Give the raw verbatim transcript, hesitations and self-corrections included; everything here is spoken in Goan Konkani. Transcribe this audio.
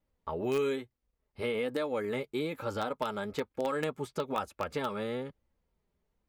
आवय, हें येदें व्हडलें एक हजार पानांचें पोरणें पुस्तक वाचपाचें हांवें?